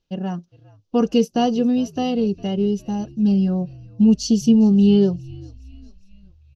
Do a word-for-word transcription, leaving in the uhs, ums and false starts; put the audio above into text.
Guerra, porque esta, yo me vi esta Hereditario y esta me dio muchísimo miedo.